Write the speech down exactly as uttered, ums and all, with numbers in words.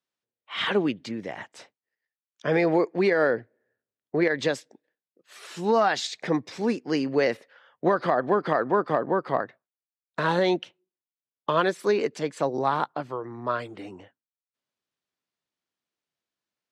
How do we do that? I mean, we're, we are we are just flushed completely with work hard, work hard, work hard, work hard. I think, honestly, it takes a lot of reminding.